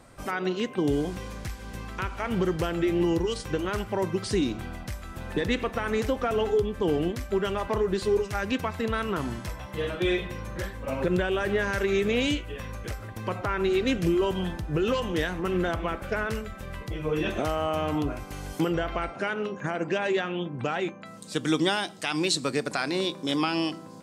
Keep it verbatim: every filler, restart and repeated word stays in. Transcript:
Tani itu akan berbanding lurus dengan produksi. Jadi petani itu kalau untung, udah nggak perlu disuruh lagi, pasti nanam. Ya, tapi kendalanya hari ini petani ini belum belum ya mendapatkan um, mendapatkan harga yang baik. Sebelumnya kami sebagai petani memang